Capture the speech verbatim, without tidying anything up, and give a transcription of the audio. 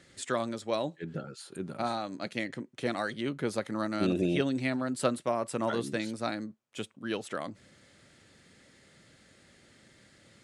strong as well. It does. It does. Um, I can't can't argue because I can run around mm-hmm. with the healing hammer and sunspots and all nice. those things. I'm just real strong.